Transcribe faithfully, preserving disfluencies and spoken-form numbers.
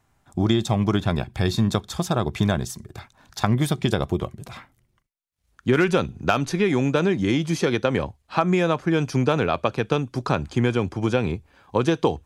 우리 정부를 향해 배신적 처사라고 비난했습니다. 장규석 기자가 보도합니다. 열흘 전 남측의 용단을 예의주시하겠다며 한미연합훈련 중단을 압박했던 북한 김여정 부부장이 어제 또